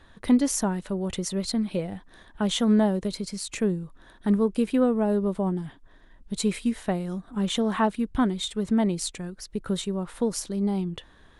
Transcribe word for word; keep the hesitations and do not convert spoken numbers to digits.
can decipher what is written here, I shall know that it is true, and will give you a robe of honour. But if you fail, I shall have you punished with many strokes, because you are falsely named."